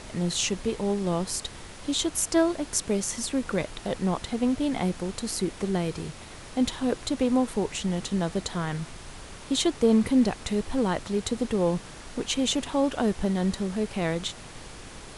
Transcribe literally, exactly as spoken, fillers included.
and as should be all lost, he should still express his regret at not having been able to suit the lady, and hope to be more fortunate another time. He should then conduct her politely to the door, which he should hold open until her carriage